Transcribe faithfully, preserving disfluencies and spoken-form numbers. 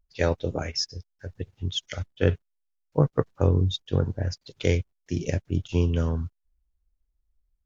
scale devices have been constructed or proposed to investigate the epigenome.